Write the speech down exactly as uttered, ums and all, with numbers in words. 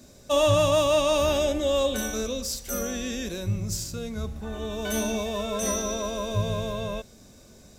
On a little street in Singapore,